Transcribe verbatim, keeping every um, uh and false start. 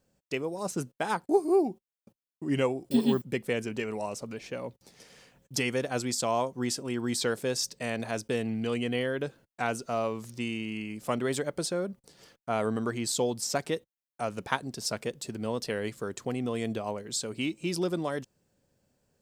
David Wallace is back. Woohoo! You know, we're big fans of David Wallace on this show. David, as we saw, recently resurfaced and has been millionaired as of the fundraiser episode. Uh, remember, he sold Suckit, uh, the patent to Suckit, to the military for twenty million dollars. So he he's living large.